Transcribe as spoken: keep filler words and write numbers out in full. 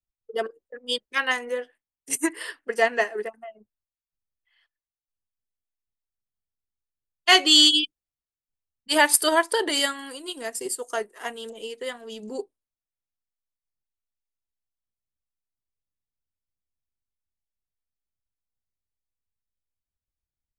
Udah mencerminkan anjir. Bercanda, bercanda. Eh di di Hearts to Hearts tuh ada yang ini nggak sih suka anime itu yang wibu?